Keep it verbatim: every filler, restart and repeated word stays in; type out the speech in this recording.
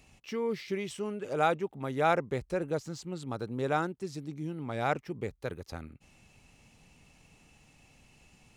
چھُ شُرۍ سنٛد علاجُک معیار بہتر گژھنَس منٛز مدد مِلان تہٕ زِنٛدگی ہُنٛد معیار چھُ بہتر گژھان۔